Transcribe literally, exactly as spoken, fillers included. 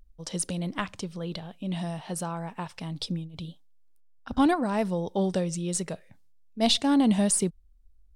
has been an active leader in her Hazara Afghan community. Upon arrival all those years ago, Meshkan and her siblings